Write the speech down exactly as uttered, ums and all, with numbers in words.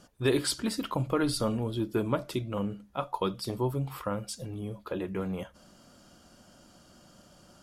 The explicit comparison was with the Matignon Accords involving France and New Caledonia.